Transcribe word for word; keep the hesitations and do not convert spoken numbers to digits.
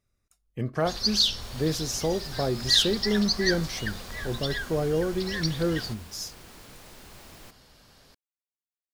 In practice, this is solved by disabling preemption or by priority inheritance.